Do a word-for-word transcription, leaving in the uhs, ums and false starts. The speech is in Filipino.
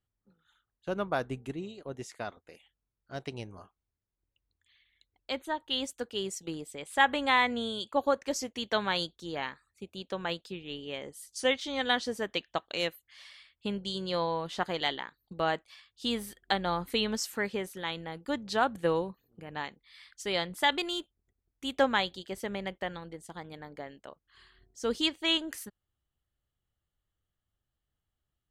So ano ba? Degree o diskarte? Ano tingin mo? It's a case-to-case basis. Sabi nga ni, kukot ko si Tito Mikey ah. Si Tito Mikey Reyes. Search niyo lang siya sa TikTok if hindi nyo siya kilala. But he's ano famous for his line na, good job though. Ganon. So yun. Sabi ni Tito Mikey, kasi may nagtanong din sa kanya ng ganito. So he thinks